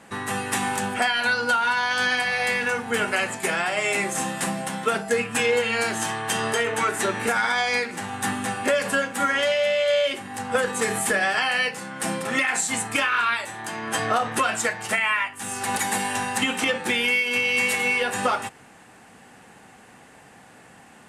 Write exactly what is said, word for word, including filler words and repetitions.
Had a line of real nice guys, but the years, they weren't so kind. It's a great, hurts inside. Now she's got a bunch of cats. You can be a fuck